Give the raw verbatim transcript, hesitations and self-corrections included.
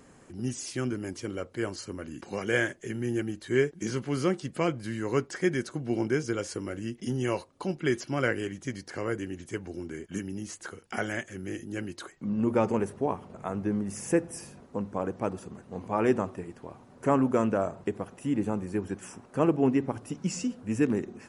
Mission de maintien de la paix en Somalie. Pour Alain Aimé Nyamitwe, les opposants qui parlent du retrait des troupes burundaises de la Somalie ignorent complètement la réalité du travail des militaires burundais. Le ministre Alain Aimé Nyamitwe. Nous gardons l'espoir. En deux mille sept, on ne parlait pas de Somalie, on parlait d'un territoire. Quand l'Ouganda est parti, les gens disaient « vous êtes fous ». Quand le Burundi est parti ici, ils disaient « mais